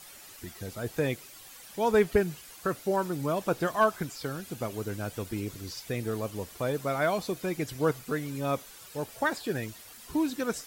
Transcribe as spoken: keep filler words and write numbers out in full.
because I think, well, they've been performing well, but there are concerns about whether or not they'll be able to sustain their level of play. But I also think it's worth bringing up or questioning who's going to